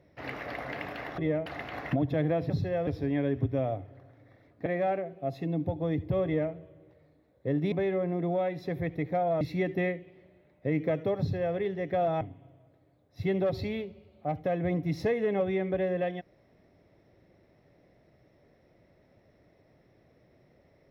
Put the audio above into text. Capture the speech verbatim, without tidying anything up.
Muchas gracias, señora diputada. Agregar, haciendo un poco de historia, el Día del Bombero en Uruguay se festejaba el diecisiete, el catorce de abril de cada año, siendo así hasta el veintiséis de noviembre del año